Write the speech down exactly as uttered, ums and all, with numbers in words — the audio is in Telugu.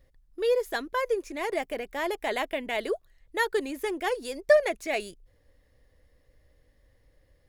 మీరు సంపాదించిన రకరకాల కళాఖండాలు నాకు నిజంగా ఎంతో నచ్చాయి.